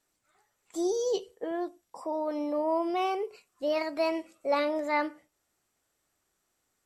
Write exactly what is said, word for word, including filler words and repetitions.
Die Ökonomen werden langsam